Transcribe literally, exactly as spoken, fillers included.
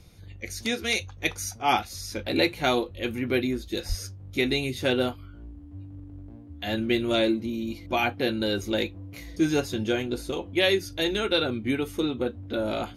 Excuse me, X us. I like how everybody is just killing each other. And meanwhile, the bartender is like, she's just enjoying the soap. Guys, I know that I'm beautiful, but uh,